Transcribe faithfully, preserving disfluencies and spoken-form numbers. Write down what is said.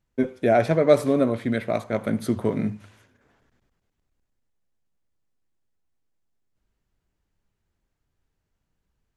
Ja, ich habe bei Barcelona immer viel mehr Spaß gehabt beim Zugucken.